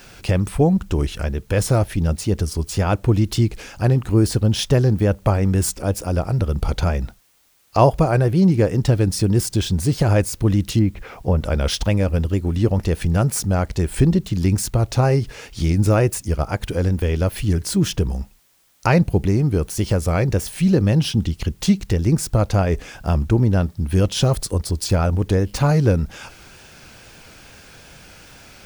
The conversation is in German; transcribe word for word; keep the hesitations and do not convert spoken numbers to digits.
Kämpfung durch eine besser finanzierte Sozialpolitik einen größeren Stellenwert beimisst als alle anderen Parteien. Auch bei einer weniger interventionistischen Sicherheitspolitik und einer strengeren Regulierung der Finanzmärkte findet die Linkspartei jenseits ihrer aktuellen Wähler viel Zustimmung. Ein Problem wird sicher sein, dass viele Menschen die Kritik der Linkspartei am dominanten Wirtschafts- und Sozialmodell teilen.